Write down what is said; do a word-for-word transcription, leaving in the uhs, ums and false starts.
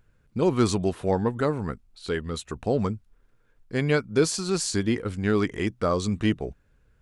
No visible form of government, save Mister Pullman. And yet this is a city of nearly eight thousand people.